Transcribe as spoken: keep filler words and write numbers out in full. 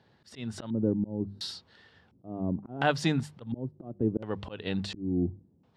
seen some of their most. Um, I have seen the most thought they've ever put into